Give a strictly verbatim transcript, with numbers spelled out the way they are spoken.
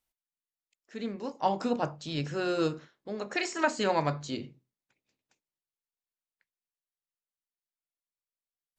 그린북? 어, 그거 봤지. 그, 뭔가 크리스마스 영화 맞지?